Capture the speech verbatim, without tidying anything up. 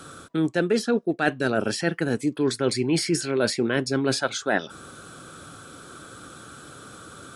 També s'ha ocupat de la recerca de títols dels inicis relacionats amb la sarsuela.